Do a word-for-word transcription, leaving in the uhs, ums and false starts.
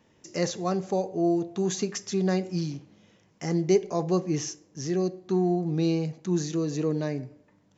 S one four zero two six three nine E and date of birth is zero two May two zero zero nine